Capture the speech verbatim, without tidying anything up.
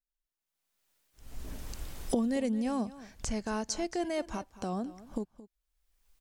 오늘은요, 제가 최근에 봤던 혹